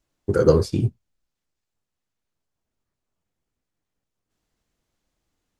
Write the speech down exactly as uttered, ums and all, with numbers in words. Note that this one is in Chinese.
的东西。